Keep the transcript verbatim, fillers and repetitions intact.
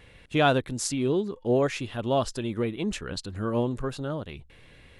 She either concealed or she had lost any great interest in her own personality.